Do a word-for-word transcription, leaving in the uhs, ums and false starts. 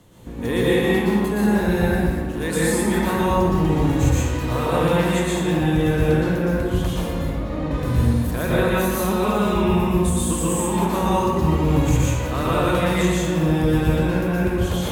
Elimde resmi kalmış kara geceler, feryatlarım susuz kalmış kara geceler.